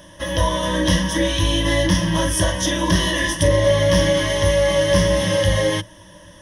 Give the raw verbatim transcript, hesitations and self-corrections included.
Dreaming on such a winter's day.